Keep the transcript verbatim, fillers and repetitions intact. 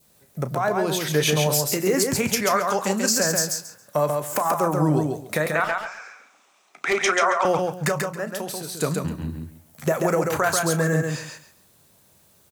The Bible is traditionalist. It is patriarchal in the sense of father rule. Okay, now, patriarchal governmental system that would oppress women and